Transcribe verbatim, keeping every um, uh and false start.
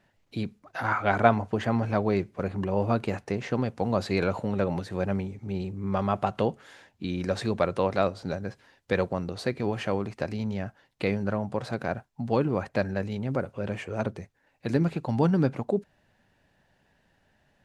y agarramos, pushamos la wave. Por ejemplo, vos vaqueaste, yo me pongo a seguir a la jungla como si fuera mi, mi mamá pató y lo sigo para todos lados, ¿entendés? Pero cuando sé que vos ya volviste a línea, que hay un dragón por sacar, vuelvo a estar en la línea para poder ayudarte. El tema es que con vos no me preocupa.